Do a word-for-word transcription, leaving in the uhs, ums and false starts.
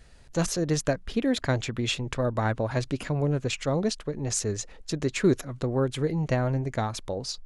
Thus it is that Peter's contribution to our Bible has become one of the strongest witnesses to the truth of the words written down in the Gospels.